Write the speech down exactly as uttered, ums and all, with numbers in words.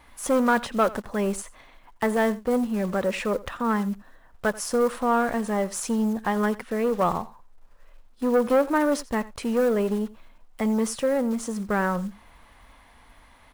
say much about the place, as I have been here but a short time, but so far as I have seen I like very well. You will give my respect to your lady, and Mister and Missus Brown.